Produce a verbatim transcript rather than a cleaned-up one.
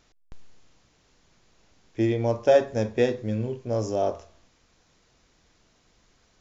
перемотать на пять минут назад